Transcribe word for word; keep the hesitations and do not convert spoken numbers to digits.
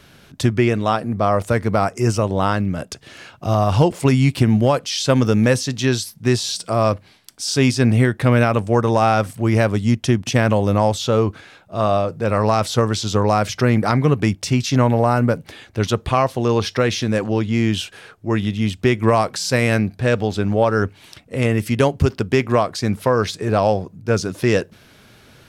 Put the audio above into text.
to be enlightened by or think about is alignment. Uh, hopefully you can watch some of the messages this uh, season here coming out of Word Alive. We have a YouTube channel, and also uh, that our live services are live streamed. I'm going to be teaching on alignment. There's a powerful illustration that we'll use where you use big rocks, sand, pebbles, and water. And if you don't put the big rocks in first, it all doesn't fit.